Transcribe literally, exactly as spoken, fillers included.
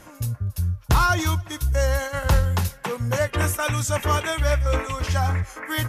Are you prepared to make the solution for the revolution?